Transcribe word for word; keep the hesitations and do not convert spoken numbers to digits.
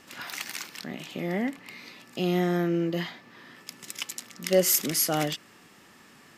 right here, and this massage